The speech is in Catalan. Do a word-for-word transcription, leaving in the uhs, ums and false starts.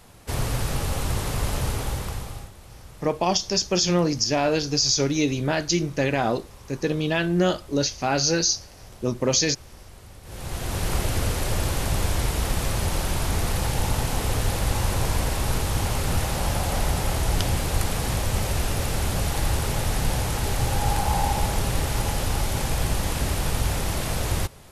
Propostes personalitzades d'assessoria d'imatge integral, determinant-ne les fases del procés.